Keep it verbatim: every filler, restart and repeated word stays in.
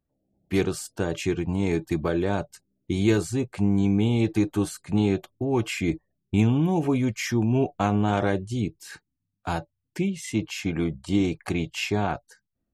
Перста чернеют и болят, язык немеет и тускнеют очи, и новую чуму она родит, а тысячи людей кричат.